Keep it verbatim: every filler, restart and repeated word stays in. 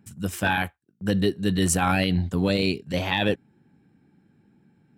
the fact, the the design, the way they have it